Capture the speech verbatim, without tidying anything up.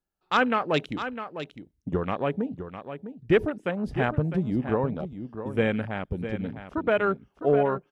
I'm not like you. I'm not like you. You're not like me. You're not like me. Different things happen to you growing up than happen to me, for better or